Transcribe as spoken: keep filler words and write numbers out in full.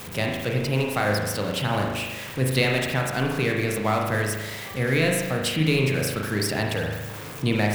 But containing fires was still a challenge, with damage counts unclear because the wildfires areas are too dangerous for crews to enter. New Mexico